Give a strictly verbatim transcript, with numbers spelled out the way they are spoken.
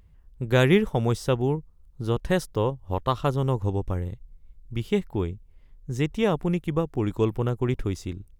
গাড়ীৰ সমস্যাবোৰ যথেষ্ট হতাশাজনক হ'ব পাৰে, বিশেষকৈ যেতিয়া আপুনি কিবা পৰিকল্পনা কৰি থৈছিল।